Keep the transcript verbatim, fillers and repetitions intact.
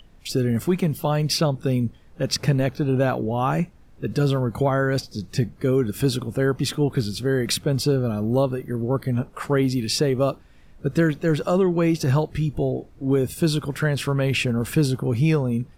And if we can find something that's connected to that why, that doesn't require us to, to go to physical therapy school because it's very expensive, and I love that you're working crazy to save up. But there's there's other ways to help people with physical transformation or physical healing